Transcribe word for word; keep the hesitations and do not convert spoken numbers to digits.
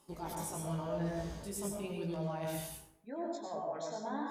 look after someone, I want to do something with my life. Your talk,